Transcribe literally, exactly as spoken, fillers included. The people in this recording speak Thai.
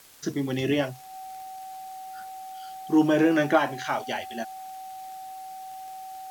สปริงวันนี้เรื่องรู้ไหมเรื่องนั้นกลายเป็นข่าวใหญ่ไปแล้ว